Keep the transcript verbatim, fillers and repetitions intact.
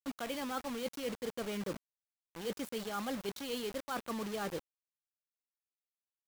கடினமாக முயற்சி எடுத்திருக்க வேண்டும். முயற்சி செய்யாமல் வெற்றியை எதிர்பார்க்க முடியாது.